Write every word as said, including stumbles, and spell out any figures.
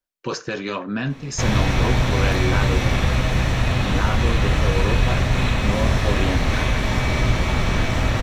Posteriormente se nombró por el lado lado de Europa nororiental.